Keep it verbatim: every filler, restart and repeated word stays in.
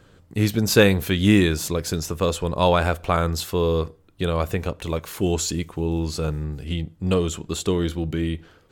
he's been saying for years, like since the first one, oh, I have plans for, you know, I think up to like four sequels, and he knows what the stories will be.